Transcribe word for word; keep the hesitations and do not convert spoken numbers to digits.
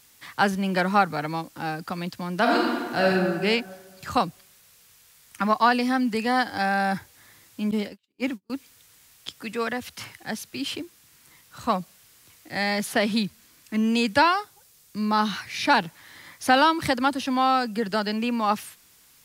از ننگرهار برام کامنت مونده بود. خب اما آلی هم دیگه اینجا یک شعر بود که کجا رفت از پیشیم. خب صحیح. ندا محشر. سلام خدمت شما گرداننده